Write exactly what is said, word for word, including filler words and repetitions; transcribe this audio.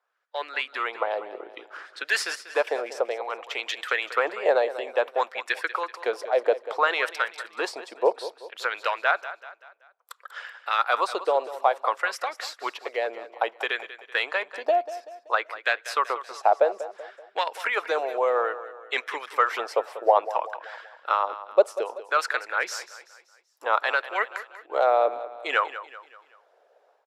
only during my annual review. So this is definitely something I'm going to change in twenty twenty, and I think that won't be difficult because I've got plenty of time to listen to books. I just haven't done that. Uh, I've also done five conference talks, which again, I didn't think I'd do that. Like, that sort of just happened. Well, three of them were improved versions of one talk. Uh, but still, that was kind of nice. Uh, and at work, um, you know,